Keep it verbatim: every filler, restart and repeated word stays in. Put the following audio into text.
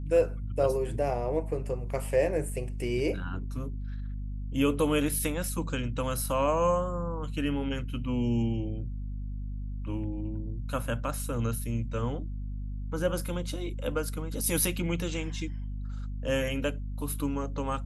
Da, da luz da bastante. alma, quando tomo café, né? Você tem que ter. Exato. E eu tomo ele sem açúcar, então é só aquele momento do, do café passando, assim, então. Mas é basicamente, é basicamente assim. Eu sei que muita gente é, ainda costuma tomar